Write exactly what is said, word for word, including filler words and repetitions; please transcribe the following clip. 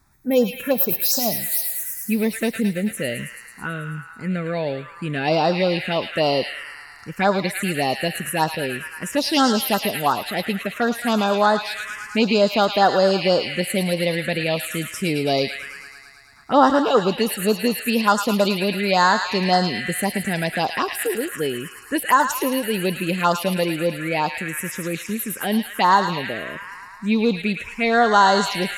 made perfect sense. You were so convincing um, in the role. You know, I, I really felt that if I were to see that, that's exactly, especially on the second watch. I think the first time I watched, maybe I felt that way, that the same way that everybody else did too. Like, oh, I don't know, would this would this be how somebody would react? And then the second time I thought, absolutely. This absolutely would be how somebody would react to the situation. This is unfathomable. You would be paralyzed with